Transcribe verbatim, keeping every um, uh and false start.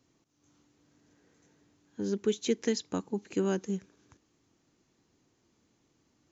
запусти тест покупки воды